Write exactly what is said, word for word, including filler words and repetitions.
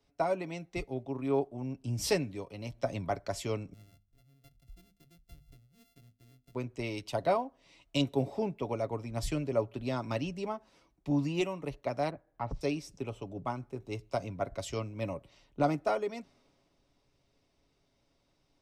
lamentablemente ocurrió un incendio en esta embarcación Puente Chacao. En conjunto con la coordinación de la autoridad marítima, pudieron rescatar a seis de los ocupantes de esta embarcación menor. Lamentablemente,